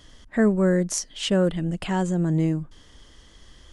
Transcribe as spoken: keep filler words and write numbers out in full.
Her words showed him the chasm anew.